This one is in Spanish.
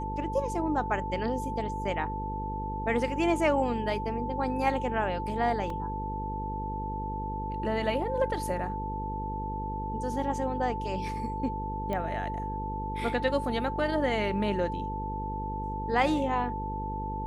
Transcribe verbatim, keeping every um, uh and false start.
creo que tiene segunda parte, no sé si tercera, pero sé que tiene segunda y también tengo añales que no la veo, que es la de la hija. ¿La de la hija no es la tercera? Entonces, ¿la segunda de qué? Ya va, ya va. Porque estoy confundida, me acuerdo de Melody. La hija.